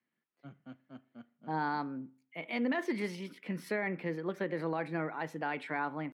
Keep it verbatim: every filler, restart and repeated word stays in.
Um, and the message is just concerned because it looks like there's a large number of Aes Sedai traveling